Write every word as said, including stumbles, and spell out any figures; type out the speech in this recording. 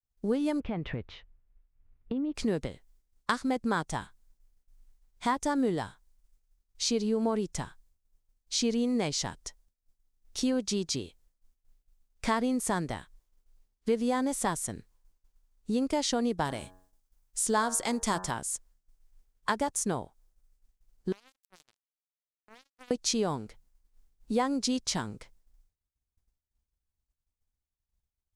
William Kentridge, Imi Knöbel, Ahmed Mata, Herta Müller, Shiryu Morita, Shirin Neshat, Kyu Gigi, Karin Sander, Viviane Sassen, Yinka Shonibare, Slavs and Tatars, Agat Snow, Loi Cheong, Yang Ji Chung.